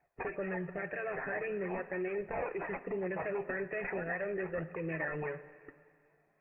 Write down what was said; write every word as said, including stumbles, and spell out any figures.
Se comenzó a trabajar inmediatamente y sus primeros habitantes llegaron desde el primer año.